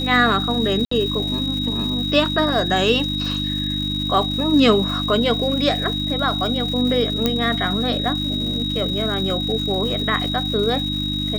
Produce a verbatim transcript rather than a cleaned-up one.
nha, mà không đến thì cũng, cũng tiếc đó. Ở đấy có cũng nhiều có nhiều cung điện lắm, thế bảo có nhiều cung điện nguy nga tráng lệ lắm, kiểu như là nhiều khu phố hiện đại các thứ ấy. Thế